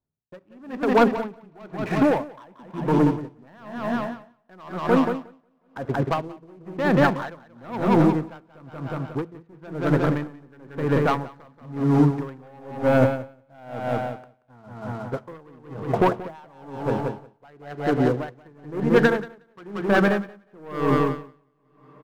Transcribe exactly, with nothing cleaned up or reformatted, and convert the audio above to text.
that even if at one point he wasn't sure, I believe it now. And honestly, I think he probably believes it then. Now, I don't know. We just got some, some, some witnesses that are going to come in and say that Donald Trump knew during all the, uh, uh, the early court battles right after the election. Maybe they're going to produce evidence or